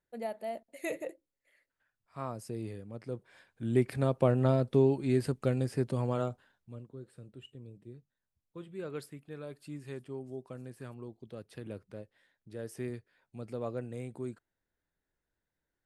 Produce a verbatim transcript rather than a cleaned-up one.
हो जाता है। हाँ सही है। मतलब लिखना पढ़ना तो ये सब करने से तो हमारा मन को एक संतुष्टि मिलती है। कुछ भी अगर सीखने लायक चीज़ है जो वो करने से हम लोग को तो अच्छा ही लगता है। जैसे मतलब अगर नई कोई